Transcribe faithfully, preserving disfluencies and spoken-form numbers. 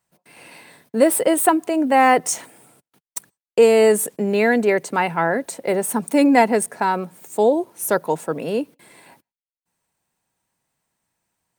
This is something that is near and dear to my heart. It is something that has come full circle for me.